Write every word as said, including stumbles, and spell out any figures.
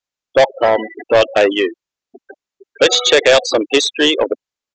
dot com dot a u. Let's check out some history of the